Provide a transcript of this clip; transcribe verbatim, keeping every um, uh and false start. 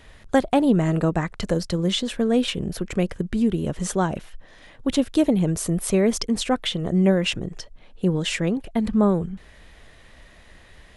Let any man go back to those delicious relations which make the beauty of his life, which have given him sincerest instruction and nourishment. He will shrink and moan.